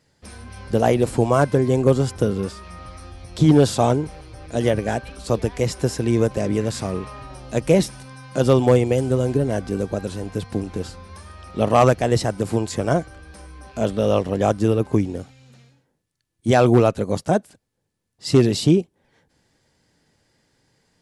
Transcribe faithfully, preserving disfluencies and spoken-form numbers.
De l'aire fumat en llengües esteses. Quines són, allargat sota aquesta saliva tèbia de sol. Aquest és el moviment de l'engranatge de quatre-centes puntes. La roda que ha deixat de funcionar és la del rellotge de la cuina. Hi ha algú a l'altre costat? Si és així,